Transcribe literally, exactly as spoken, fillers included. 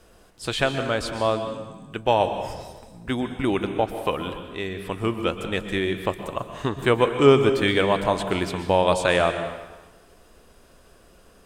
Så kände jag mig som att det bara blod, blodet bara föll i, från huvudet ner till fötterna. För jag var övertygad om att han skulle liksom bara säga